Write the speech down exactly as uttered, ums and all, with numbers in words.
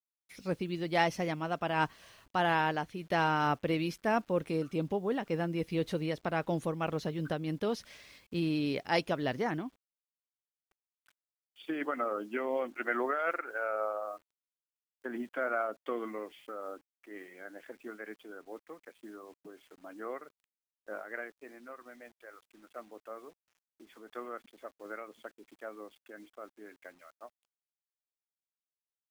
recibido ya esa llamada para, para la cita prevista, porque el tiempo vuela, quedan dieciocho días para conformar los ayuntamientos y hay que hablar ya, ¿no? Sí, bueno, yo en primer lugar uh, felicitar a todos los uh, que han ejercido el derecho de voto, que ha sido pues mayor, uh, agradecer enormemente a los que nos han votado y sobre todo a estos apoderados sacrificados que han estado al pie del cañón, ¿no?